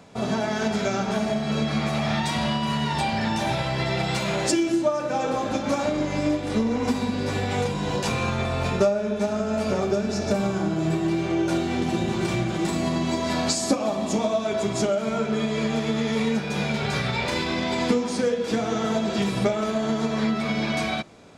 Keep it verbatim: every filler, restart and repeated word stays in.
They can't understand. Some try to tell me, but they can't defend.